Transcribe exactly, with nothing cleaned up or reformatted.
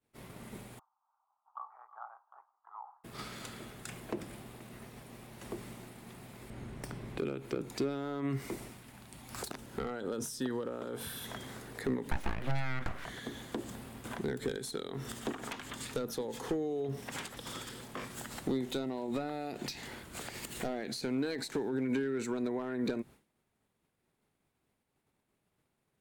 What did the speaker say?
Da, da, da, da. All right, let's see what I've come up with. Okay, so that's all cool. We've done all that. All right, so next what we're going to do is run the wiring down.